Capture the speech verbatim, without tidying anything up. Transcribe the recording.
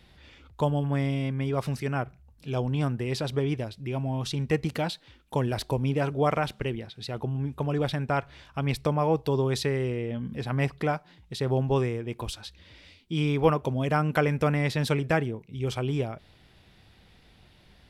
¿Cómo me, me iba a funcionar la unión de esas bebidas, digamos, sintéticas con las comidas guarras previas? O sea, ¿cómo, cómo le iba a sentar a mi estómago todo ese esa mezcla, ese bombo de, de cosas? Y bueno, como eran calentones en solitario y yo salía